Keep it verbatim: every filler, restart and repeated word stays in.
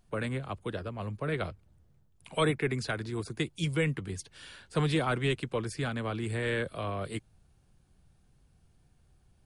पढ़ेंगे आपको ज्यादा मालूम पड़ेगा। और एक ट्रेडिंग स्ट्रैटेजी हो सकती है इवेंट बेस्ड। समझिए आरबीआई की पॉलिसी आने वाली है, एक